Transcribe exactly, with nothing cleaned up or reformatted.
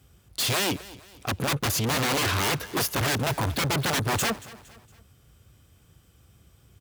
چھی، اپنا پسینے والے ہاتھ اس طرح اپنے کرتے پر تو نہ پوچھو۔